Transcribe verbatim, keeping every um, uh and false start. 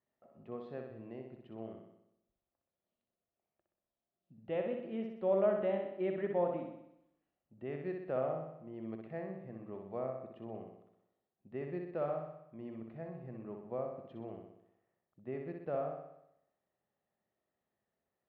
जोसेफभिन्ने पिचुं. David is taller than everybody. David ta mi mkhang henrokwa pichung. David ta mi mkhang henrokwa pichung. David ta